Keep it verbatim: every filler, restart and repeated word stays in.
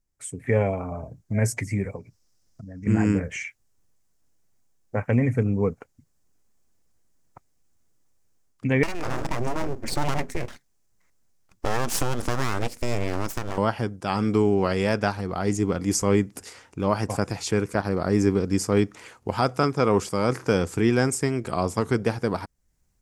بس فيها ناس كتير أوي، يعني دي ما امم بحبهاش. فخليني في الويب. ده غير ان هو عموما بيشتغل عليه كتير. هو الشغل طبعا عليه كتير، يعني مثلا لو واحد عنده عيادة هيبقى عايز يبقى ليه سايت، لو واحد صح. فاتح شركة هيبقى عايز يبقى ليه سايت. وحتى انت لو اشتغلت فريلانسنج اعتقد دي هتبقى